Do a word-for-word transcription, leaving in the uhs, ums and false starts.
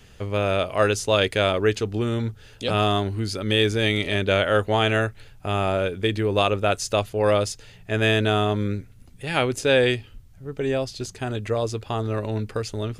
of uh, artists like uh, Rachel Bloom, yep. um, who's amazing, and uh, Eric Weiner. Uh, they do a lot of that stuff for us. And then, um, yeah, I would say everybody else just kind of draws upon their own personal influence.